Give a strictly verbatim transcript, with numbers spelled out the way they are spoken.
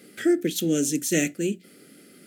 purpose was exactly,